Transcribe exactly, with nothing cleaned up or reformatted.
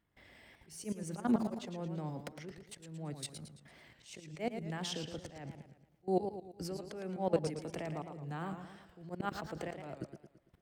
Всі ми з вами хочемо одного – прожити цю емоцію, що йде від нашої потреби. У золотої молоді потреба одна, у монаха потреба